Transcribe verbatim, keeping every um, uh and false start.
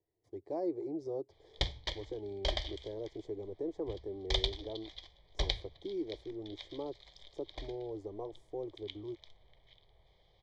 אפריקאי, ועם זאת, כמו שאני מתאר לעצמי שגם אתם שמעתם, גם צרפתי, ואפילו נשמע קצת כמו זמר פולק ובלוז.